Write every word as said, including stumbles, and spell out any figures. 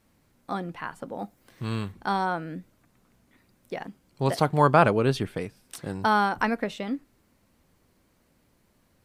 unpassable. Mm. Um, yeah. Well, let's talk more about it. What is your faith? And... Uh, I'm a Christian.